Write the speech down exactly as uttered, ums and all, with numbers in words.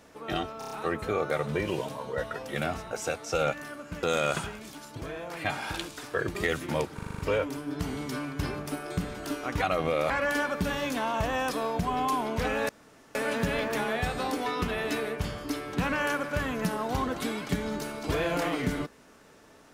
You know, pretty cool. I got a Beatle on my record, you know. That's, that's uh, the Verb Kid from Oak Cliff. I kind of, uh... Had everything I ever wanted. Everything I ever wanted. Done everything I wanted to do. Where are you?